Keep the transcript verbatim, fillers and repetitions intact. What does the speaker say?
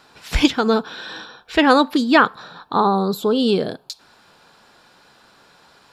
非常的非常的不一样，嗯、呃，所以